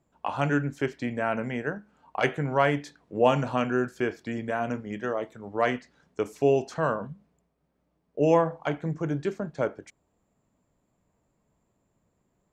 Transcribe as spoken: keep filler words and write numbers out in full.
one hundred fifty nanometer. I can write one hundred fifty nanometer. I can write the full term. Or I can put a different type of